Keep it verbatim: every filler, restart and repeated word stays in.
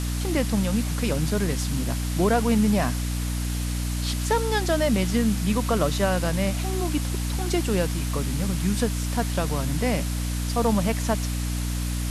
푸틴 대통령이 국회 연설을 했습니다. 뭐라고 했느냐? 십삼 년 전에 맺은 미국과 러시아 간의 핵무기 통제 조약이 있거든요. 뉴스타트라고 하는데 서로 뭐 핵사